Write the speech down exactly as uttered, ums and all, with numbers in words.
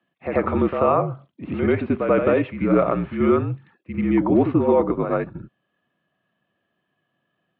Herr Kommissar, ich möchte zwei Beispiele anführen, die mir große Sorge bereiten.